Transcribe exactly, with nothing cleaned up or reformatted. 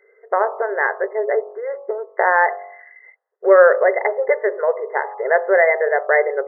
thoughts on that, because I do think that we're, like, I think it's just multitasking. That's what I ended up writing the